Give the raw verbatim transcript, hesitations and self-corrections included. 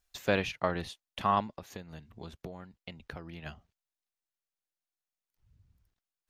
Fetish artist Tom of Finland was born in Kaarina.